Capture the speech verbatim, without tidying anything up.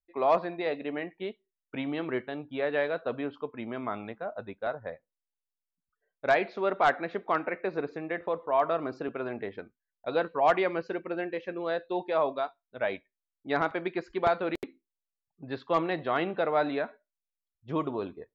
Clause in the agreement की premium return किया जाएगा, तभी उसको प्रीमियम मांगने का अधिकार है। Rights were partnership contract is रिसेंडेड for fraud और मिसरिप्रेजेंटेशन। अगर फ्रॉड या मिसरिप्रेजेंटेशन हुआ है तो क्या होगा, राइट। यहाँ पे भी किसकी बात हो रही है, जिसको हमने ज्वाइन करवा लिया झूठ बोल के,